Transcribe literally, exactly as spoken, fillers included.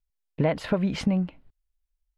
Landsforvisning